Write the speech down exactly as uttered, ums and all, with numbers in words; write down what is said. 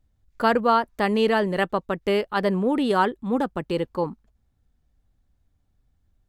கர்வா தண்ணீரால் நிரப்பப்பட்டு அதன் மூடியால் மூடப்பட்டிருக்கும்.